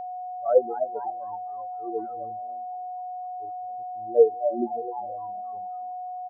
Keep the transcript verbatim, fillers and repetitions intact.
வாய்